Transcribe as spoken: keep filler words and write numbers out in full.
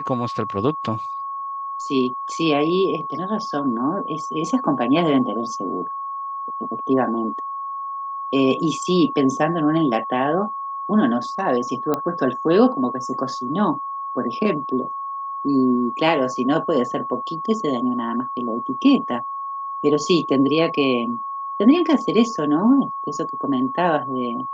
cómo está el producto. Sí, sí, ahí eh, tenés razón, ¿no? Es- esas compañías deben tener seguro, efectivamente. Eh, y sí, pensando en un enlatado, uno no sabe si estuvo expuesto al fuego como que se cocinó, por ejemplo. Y claro, si no puede ser poquito y se dañó nada más que la etiqueta. Pero sí, tendría que, tendrían que hacer eso, ¿no? Eso que comentabas de